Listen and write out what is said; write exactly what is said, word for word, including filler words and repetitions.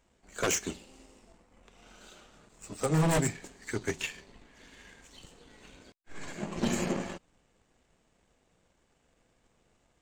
Birkaç gün. Sultan öyle bir köpek.